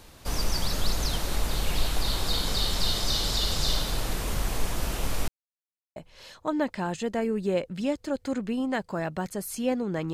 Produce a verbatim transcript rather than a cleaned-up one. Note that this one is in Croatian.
Ona kaže da ju je vjetroturbina koja baca sjenu na